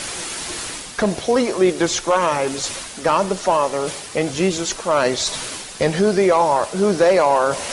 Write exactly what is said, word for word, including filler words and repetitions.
completely describes God the Father and Jesus Christ and who they are, who they are